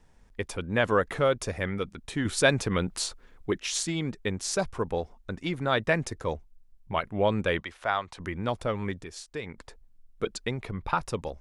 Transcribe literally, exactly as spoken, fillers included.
It had never occurred to him that the two sentiments, which seemed inseparable and even identical, might one day be found to be not only distinct, but incompatible.